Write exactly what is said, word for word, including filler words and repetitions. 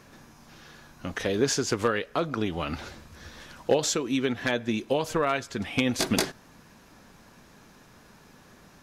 Okay, this is a very ugly one. Also even had the authorized enhancement